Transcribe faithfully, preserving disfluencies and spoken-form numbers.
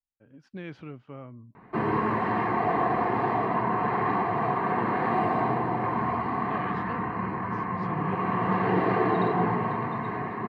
It's near sort of um, no, it's not. It's, it's